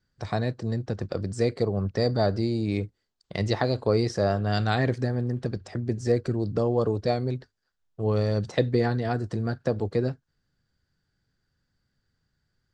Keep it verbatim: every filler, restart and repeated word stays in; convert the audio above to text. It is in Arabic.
امتحانات ان انت تبقى بتذاكر ومتابع دي، يعني دي حاجة كويسة. انا انا عارف دايما ان انت بتحب تذاكر وتدور وتعمل، وبتحب يعني قعدة المكتب وكده.